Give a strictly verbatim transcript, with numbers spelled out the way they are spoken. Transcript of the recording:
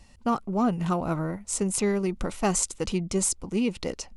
Not one, however, sincerely professed that he disbelieved it.